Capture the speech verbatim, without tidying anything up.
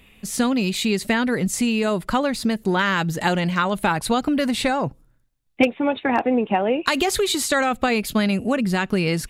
Soni. She is founder and C E O of Colorsmith Labs out in Halifax. Welcome to the show. Thanks so much for having me, Kelly. I guess we should start off by explaining what exactly is